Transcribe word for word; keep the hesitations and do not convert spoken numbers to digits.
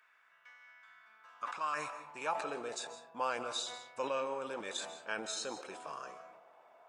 Apply the upper limit minus the lower limit and simplify.